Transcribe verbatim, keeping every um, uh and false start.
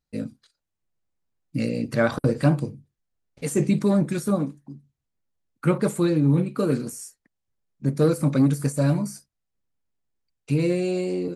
eh, trabajo de campo. Ese tipo incluso creo que fue el único de los, de todos los compañeros que estábamos que